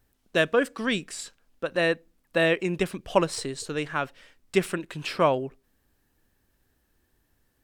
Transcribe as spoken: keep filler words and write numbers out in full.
they're both Greeks, but they're they're in different policies, so they have different control.